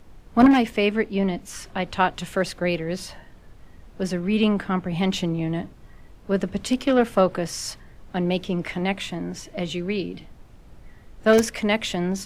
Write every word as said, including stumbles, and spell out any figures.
One of my favorite units I taught to first graders was a reading comprehension unit with a particular focus on making connections as you read. Those connections